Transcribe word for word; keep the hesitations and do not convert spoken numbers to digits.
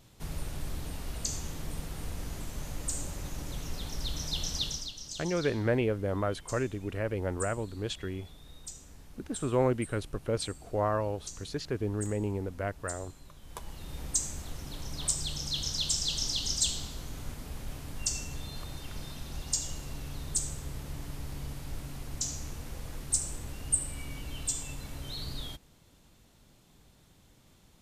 I know that in many of them I was credited with having unraveled the mystery, but this was only because Professor Quarles persisted in remaining in the background.